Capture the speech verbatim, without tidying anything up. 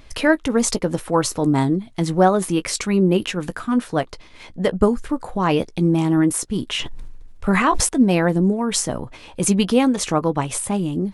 Characteristic of the forceful men, as well as the extreme nature of the conflict, that both were quiet in manner and speech. Perhaps the mayor the more so, as he began the struggle by saying,